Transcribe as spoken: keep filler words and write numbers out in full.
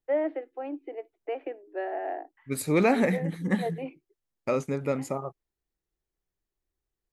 ده في البوينتس اللي بتتاخد ب- بسهولة. عندنا السهولة دي. خلاص نبدأ نصعب.